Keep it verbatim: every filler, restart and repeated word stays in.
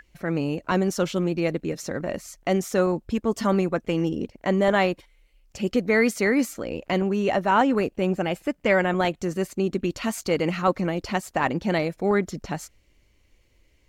for me. I'm in social media to be of service. And so people tell me what they need. And then I take it very seriously and we evaluate things. And I sit there and I'm like, does this need to be tested? And how can I test that? And can I afford to test?